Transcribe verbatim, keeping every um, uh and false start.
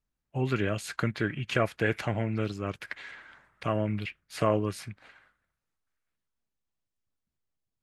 Olur ya, sıkıntı yok. İki haftaya tamamlarız artık. Tamamdır. Sağ olasın.